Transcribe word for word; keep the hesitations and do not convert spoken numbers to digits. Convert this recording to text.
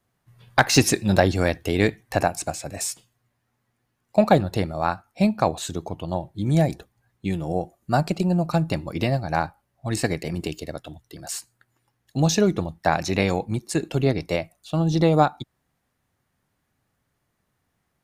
アクシスの代表をやっている多田翼です。今回のテーマは変化をすることの意味合いというのをマーケティングの観点も入れながら掘り下げてみていければと思っています。面白いと思った事例をみっつ取り上げて、その事例は